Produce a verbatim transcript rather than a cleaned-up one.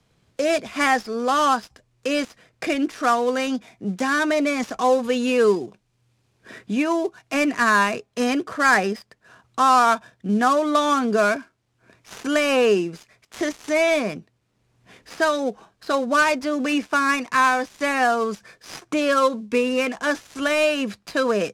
It has lost its controlling dominance over you. You and I in Christ are no longer slaves to sin. So, so why do we find ourselves still being a slave to it?